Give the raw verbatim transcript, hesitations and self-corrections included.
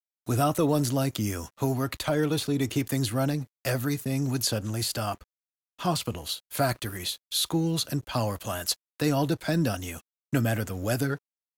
Without the ones like you, who work tirelessly to keep things running, everything would suddenly stop. Hospitals, factories, schools, and power plants, they all depend on you. No matter the weather,